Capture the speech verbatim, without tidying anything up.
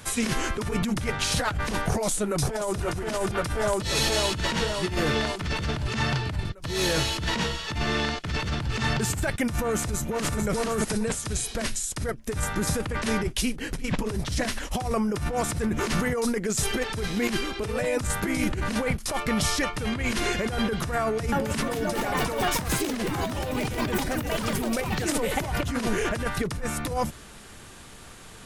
See the way you get shot crossing the boundary, bound the bound the bound the bound. Yeah. The second verse is worse than the first in this respect. Scripted specifically to keep people in check. Harlem to Boston, real niggas spit with me. But land speed, you ain't fucking shit to me. And underground labels know that I don't trust you. You only independent when you make it, so fuck you. And if you're pissed off,